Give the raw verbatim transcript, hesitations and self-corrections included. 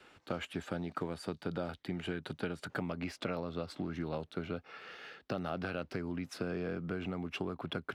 tá Štefánikova sa teda tým, že je to teraz taká magistrála, zaslúžila o to, že tá nádhera tej ulice je bežnému človeku tak